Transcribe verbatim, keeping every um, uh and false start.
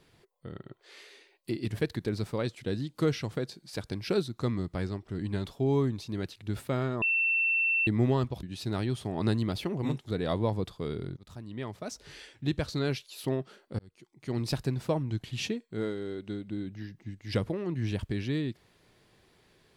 Euh, et, et le fait que Tales of Arise, tu l'as dit, coche en fait certaines choses, comme euh, par exemple une intro, une cinématique de fin. Les moments importants du scénario sont en animation, vraiment, mmh. vous allez avoir votre, euh, votre animé en face. Les personnages qui, sont, euh, qui, qui ont une certaine forme de cliché euh, de, de, du, du, du Japon, du J R P G.